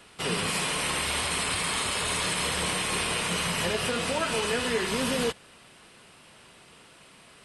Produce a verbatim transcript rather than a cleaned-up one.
And it's important whenever you're using